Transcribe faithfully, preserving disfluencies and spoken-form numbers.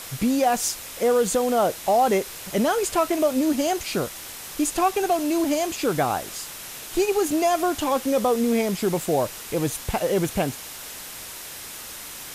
B S Arizona audit, and now he's talking about New Hampshire. He's talking about New Hampshire, guys. He was never talking about New Hampshire before. It was, it was Pence.